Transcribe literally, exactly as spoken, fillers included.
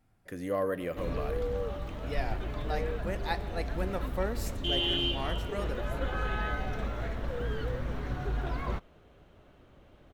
because you're already a homebody. Yeah, like when I like when the first like in March, bro. The